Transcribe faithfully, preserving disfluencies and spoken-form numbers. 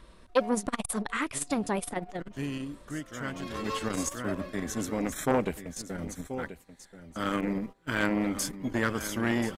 It was by some accident I said them. The Greek tragedy which runs through the piece is one of four different strands, in fact. Um, and the other three